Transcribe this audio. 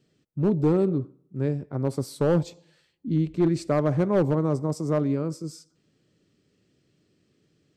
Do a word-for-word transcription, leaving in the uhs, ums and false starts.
mudando, né, a nossa sorte e que Ele estava renovando as nossas alianças